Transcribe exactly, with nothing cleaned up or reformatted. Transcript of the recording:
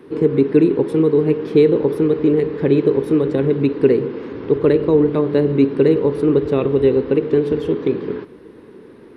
एक है बिक्री, ऑप्शन नंबर दो है खेद, ऑप्शन नंबर तीन है खरीद, ऑप्शन नंबर चार है बिक्रे। तो क्रय का उल्टा होता है बिक्रे, ऑप्शन नंबर चार हो जाएगा correct answer. So thank you.